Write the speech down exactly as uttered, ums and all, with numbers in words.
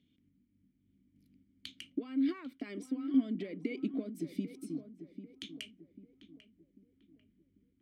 One half times one hundred dey equal to fifty.